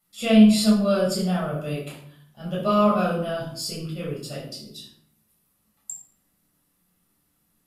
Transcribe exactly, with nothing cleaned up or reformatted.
changed some words in Arabic, and the bar owner seemed irritated.